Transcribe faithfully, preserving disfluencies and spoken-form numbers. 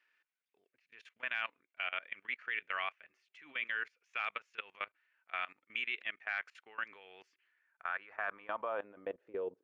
just went out uh, and recreated their offense. Two wingers, Saba, Silva, um, immediate impact, scoring goals. Uh, you had Muyumba in the midfield,